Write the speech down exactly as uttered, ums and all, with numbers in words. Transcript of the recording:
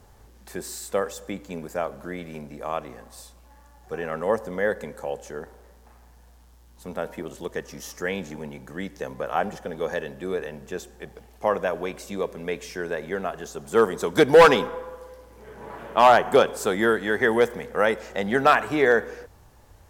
to start speaking without greeting the audience. But in our North American culture, sometimes people just look at you strangely when you greet them, but I'm just going to go ahead and do it, and just it, part of that wakes you up and makes sure that you're not just observing. So, good morning. Good morning. All right, good. So you're you're here with me, right? And you're not here